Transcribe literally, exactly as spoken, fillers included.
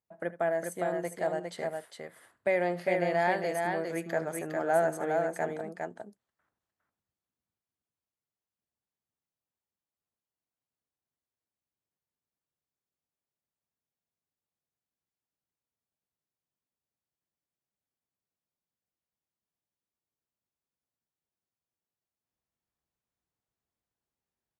preparación de cada, de chef. cada chef. Pero en general, Pero en general es muy rica, las enmoladas, a mí me encantan. Me encantan.